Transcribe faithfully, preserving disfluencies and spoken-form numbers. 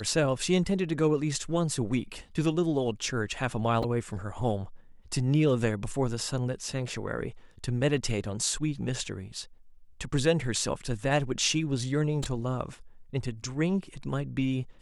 herself, she intended to go at least once a week to the little old church half a mile away from her home, to kneel there before the sunlit sanctuary, to meditate on sweet mysteries, to present herself to that which she was yearning to love, and to drink, it might be,